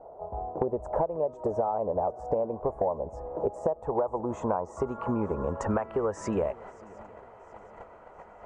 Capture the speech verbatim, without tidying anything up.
With its cutting-edge design and outstanding performance, it's set to revolutionize city commuting in Temecula, C A.